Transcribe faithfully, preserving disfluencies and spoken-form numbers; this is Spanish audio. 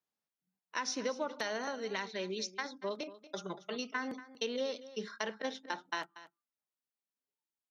Ha sido portada de las revistas Vogue, Cosmopolitan, Elle y Harper's Bazaar.